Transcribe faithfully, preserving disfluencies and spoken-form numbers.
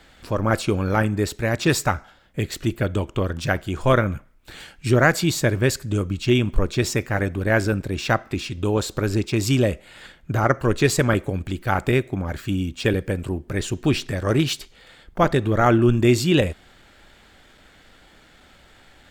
Informații online despre acesta, explică doctor Jackie Horan. Jurații servesc de obicei în procese care durează între șapte și douăsprezece zile, dar procese mai complicate, cum ar fi cele pentru presupuși teroriști, poate dura luni de zile.